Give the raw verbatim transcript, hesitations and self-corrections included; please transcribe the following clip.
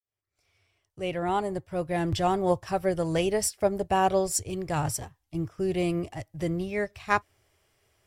Later on in the program, John will cover the latest from the battles in Gaza, including the near cap